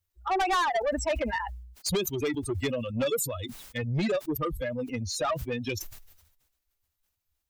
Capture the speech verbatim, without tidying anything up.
Oh my God, I would have taken that. Smith was able to get on another flight and meet up with her family in South Bend just